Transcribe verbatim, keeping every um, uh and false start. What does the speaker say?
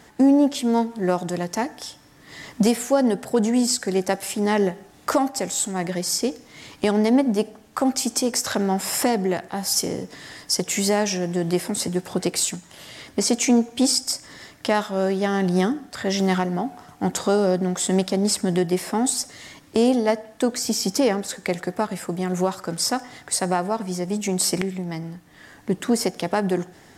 uniquement lors de l'attaque, des fois ne produisent que l'étape finale quand elles sont agressées et en émettent des quantités extrêmement faibles à ces, cet usage de défense et de protection. Mais c'est une piste car euh, il y a un lien, très généralement, entre euh, donc, ce mécanisme de défense et la toxicité, hein, parce que quelque part, il faut bien le voir comme ça, que ça va avoir vis-à-vis d'une cellule humaine. Le tout, c'est d'être capable de le